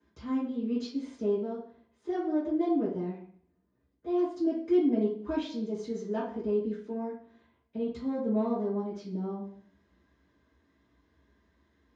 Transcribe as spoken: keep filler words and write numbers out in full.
Time he reached the stable several of the men were there. They asked him a good many questions as to his luck the day before, and he told them all they wanted to know.